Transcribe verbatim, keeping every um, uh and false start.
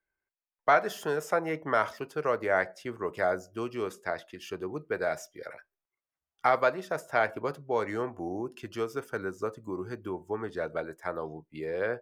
بعدش تونستن یک مخلوط رادیواکتیو رو که از دو جزء تشکیل شده بود به دست بیارن. اولیش از ترکیبات باریوم بود که جزء فلزات گروه دوم جدول تناوبیه